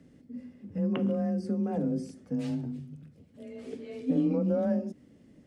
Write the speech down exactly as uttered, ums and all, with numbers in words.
El mundo es un mal está. El mundo es...